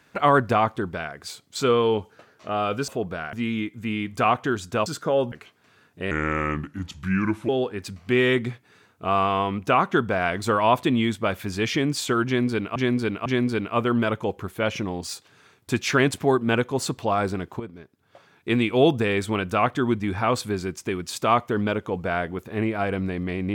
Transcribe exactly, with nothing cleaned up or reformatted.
Our doctor bags. So uh, this full bag, the the doctor's duffel. This is called, and it's beautiful. It's big. Um, doctor bags are often used by physicians, surgeons, and surgeons and surgeons and other medical professionals to transport medical supplies and equipment. In the old days, when a doctor would do house visits, they would stock their medical bag with any item they may need.